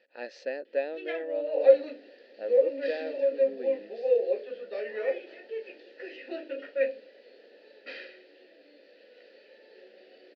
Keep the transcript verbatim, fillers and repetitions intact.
I sat down there on a log and looked down through the leaves.